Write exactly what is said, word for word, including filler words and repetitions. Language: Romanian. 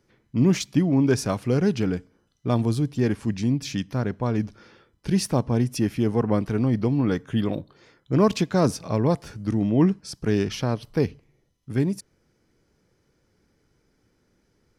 Nu știu unde se află regele. L-am văzut ieri fugind și tare palid. Tristă apariție fie vorba între noi, domnule Crillon. În orice caz, a luat drumul spre Chartres. Veniți